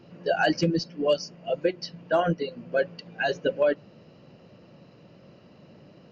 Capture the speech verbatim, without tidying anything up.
The Alchemist was a bit daunting, but as the boy